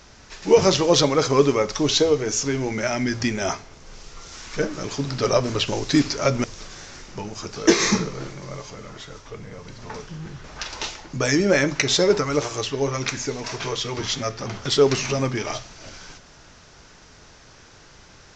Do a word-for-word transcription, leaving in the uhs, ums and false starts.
הוא אחשוורוש המולך בהודו ועתקו שבע ועשרים ומאה מדינה. כן, מלכות גדולה ומשמעותית עד מ... ברוך אתה אלוהינו מלך העולם אשר הכל נהיה בדברו. בימים ההם כשבט המלך אחשוורוש על כיסא מלכותו אשר בשנת אשר בשושן הבירה.